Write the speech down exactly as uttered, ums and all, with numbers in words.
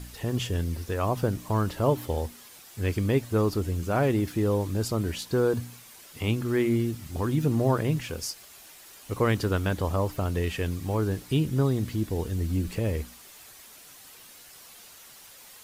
tensioned, they often aren't helpful, and they can make those with anxiety feel misunderstood, angry, or even more anxious. According to the Mental Health Foundation, more than eight million people in the U K